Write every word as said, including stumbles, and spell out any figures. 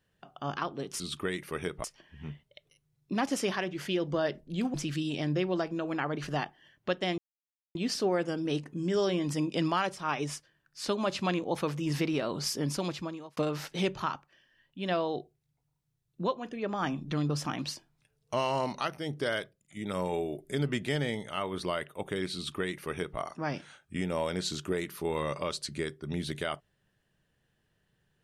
uh, outlets. This is great for hip hop. Mm-hmm. Not to say, how did you feel, but you were on T V and they were like, no, we're not ready for that. But then you saw them make millions and, and monetize so much money off of these videos and so much money off of hip hop. You know, what went through your mind during those times? Um, I think that, you know, in the beginning, I was like, okay, this is great for hip hop. Right. You know, and this is great for us to get the music out.